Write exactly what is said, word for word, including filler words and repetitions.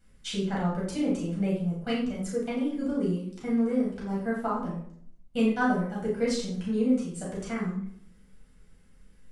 She had opportunity of making acquaintance with any who believed and lived like her father in other of the Christian communities of the town.